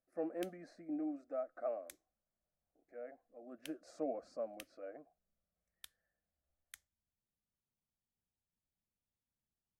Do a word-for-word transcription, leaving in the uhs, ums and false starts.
from N B C News dot com. Okay, a legit source, some would say.